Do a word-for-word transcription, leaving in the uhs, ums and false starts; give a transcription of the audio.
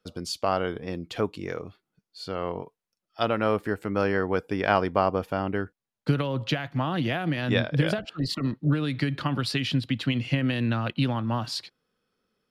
has been spotted in Tokyo. So I don't know if you're familiar with the Alibaba founder. Good old Jack Ma. Yeah, man. Yeah, There's yeah. actually some really good conversations between him and uh, Elon Musk.